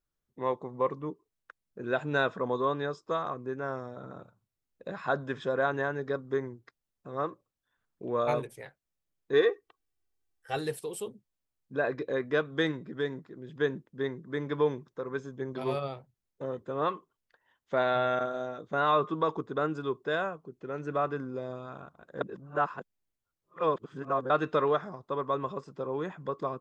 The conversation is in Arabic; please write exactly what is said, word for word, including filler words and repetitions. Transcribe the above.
موقف برضو، اللي احنا في رمضان يا اسطى عندنا حد في شارعنا يعني جاب بنج. تمام. و خلف يعني؟ ايه؟ خلف تقصد؟ لا، ج- جاب بنج بنج مش بنت، بنج بنج بونج، ترابيزه بنج بونج. اه. اه تمام. ف... فانا على طول بقى كنت بنزل وبتاع، كنت بنزل بعد ال ال- بعد التراويح، يعتبر بعد ما خلصت التراويح بطلع